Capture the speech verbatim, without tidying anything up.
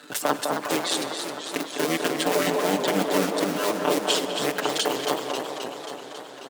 The phantom priest, the Victorian painting of London, Oaks, Nicholson.